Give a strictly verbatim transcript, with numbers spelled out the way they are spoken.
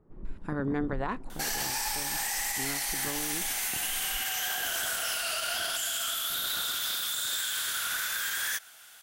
I remember that quite well. Nasty bones.